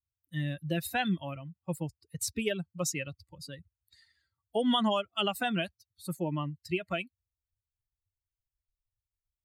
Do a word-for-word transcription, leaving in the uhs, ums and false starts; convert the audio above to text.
eh, där fem av dem har fått ett spel baserat på sig. Om man har alla fem rätt så får man tre poäng.